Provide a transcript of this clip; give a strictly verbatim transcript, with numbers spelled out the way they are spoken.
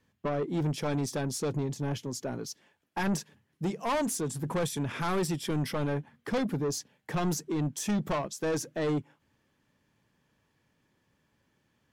by even Chinese standards, certainly international standards. And the answer to the question, how is Yichun trying to cope with this, comes in two parts. There's a